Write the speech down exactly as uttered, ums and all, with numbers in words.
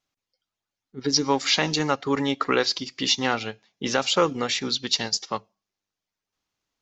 "Wyzywał wszędzie na turniej królewskich pieśniarzy i zawsze odnosił zwycięstwo."